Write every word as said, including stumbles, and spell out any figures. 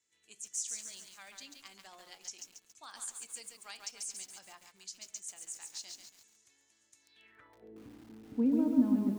It's extremely encouraging and validating. Plus, it's a great testament of our commitment to satisfaction. We love knowing